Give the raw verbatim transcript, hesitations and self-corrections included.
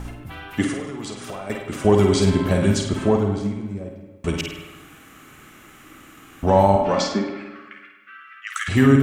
Before there was a flag, before there was independence, before there was even the idea of a raw, rustic, you could hear it